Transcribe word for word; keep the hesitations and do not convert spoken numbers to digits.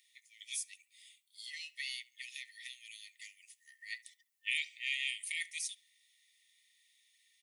listening, you'll be, you'll have your helmet on going for it, right? Yeah, yeah, yeah. In fact, this will